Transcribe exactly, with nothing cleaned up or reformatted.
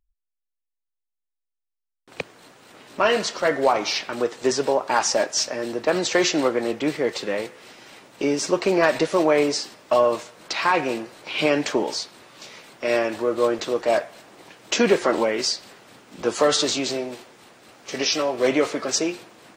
My name is Craig Weisch. I'm with Visible Assets, and the demonstration we're going to do here today is looking at different ways of tagging hand tools. And we're going to look at two different ways. The first is using traditional radio frequency